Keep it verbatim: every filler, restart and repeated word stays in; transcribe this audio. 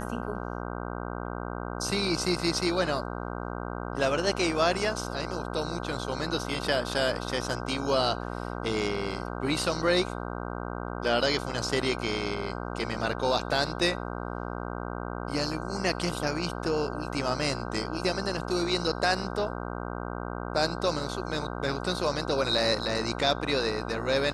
fantástico. Sí, sí, sí, sí, bueno, la verdad que hay varias. A mí me gustó mucho en su momento, si bien ya, ya, ya es antigua, eh, Prison Break. La verdad que fue una serie que, que me marcó bastante. Y alguna que haya visto últimamente. Últimamente no estuve viendo tanto. Tanto. Me, me, me gustó en su momento, bueno, la, la de DiCaprio de, de Revenant.